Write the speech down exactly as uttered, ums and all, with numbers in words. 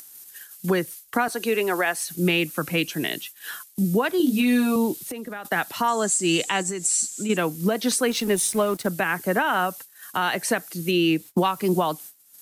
with prosecuting arrests made for patronage. What do you think about that policy as it's, you know, legislation is slow to back it up, uh, except the walking while